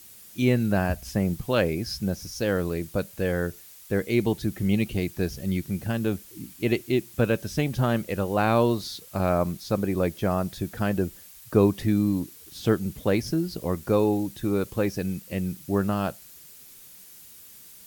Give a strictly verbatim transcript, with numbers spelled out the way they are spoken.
in that same place necessarily, but they're they're able to communicate this, and you can kind of it it. But at the same time, it allows um, somebody like John to kind of go to certain places or go to a place, and and we're not